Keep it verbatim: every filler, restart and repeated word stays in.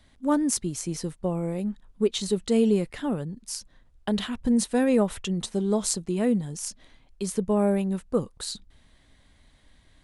One species of borrowing, which is of daily occurrence, and happens very often to the loss of the owners, is the borrowing of books.